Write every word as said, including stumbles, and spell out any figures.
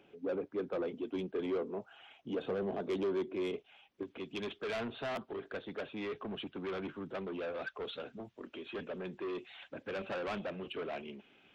ya despierta la inquietud interior, ¿no? Y ya sabemos aquello de que el que tiene esperanza, pues casi casi es como si estuviera disfrutando ya de las cosas, ¿no? Porque ciertamente la esperanza levanta mucho el ánimo.